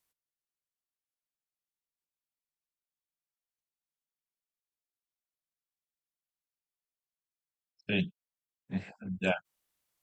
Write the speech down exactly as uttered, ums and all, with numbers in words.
Sí, ya.